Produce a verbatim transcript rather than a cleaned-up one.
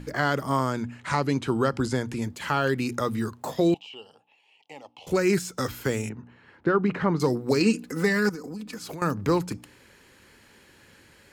Add on having to represent the entirety of your culture in a place of fame. There becomes a weight there that we just weren't built to